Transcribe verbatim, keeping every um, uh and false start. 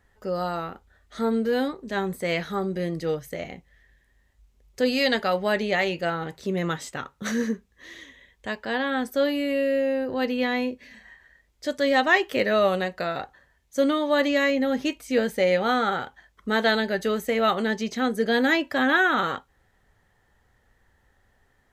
僕は半分男性、半分女性というなんか割合が決めました。だからそういう割合、ちょっとやばいけど、なんかその割合の必要性は、まだなんか女性は同じチャンスがないから、